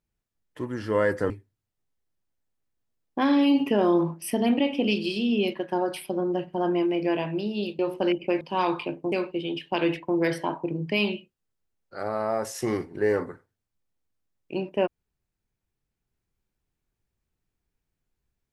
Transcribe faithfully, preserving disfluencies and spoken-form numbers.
Tudo jóia também. Ah, então, você lembra aquele dia que eu tava te falando daquela minha melhor amiga? Eu falei que foi tal, que aconteceu, que a gente parou de conversar por um tempo? Ah, sim, lembro. Então,